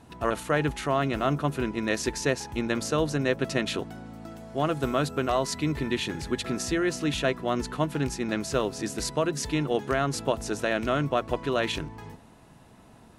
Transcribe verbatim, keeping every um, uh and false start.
are afraid of trying and unconfident in their success, in themselves and their potential. One of the most banal skin conditions which can seriously shake one's confidence in themselves is the spotted skin, or brown spots as they are known by population.